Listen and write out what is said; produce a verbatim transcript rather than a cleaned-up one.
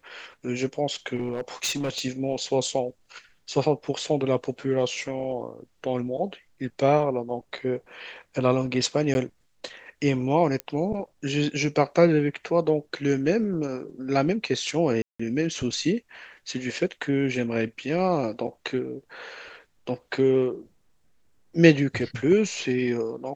Euh, Je pense que approximativement soixante soixante pour cent de la population euh, dans le monde, ils parlent donc euh, la langue espagnole. Et moi, honnêtement, je, je partage avec toi donc le même, euh, la même question et le même souci, c'est du fait que j'aimerais bien donc, euh, donc euh, m'éduquer plus et euh, donc